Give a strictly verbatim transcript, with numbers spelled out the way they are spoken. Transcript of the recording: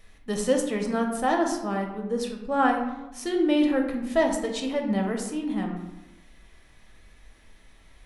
The sisters, not satisfied with this reply, soon made her confess that she had never seen him.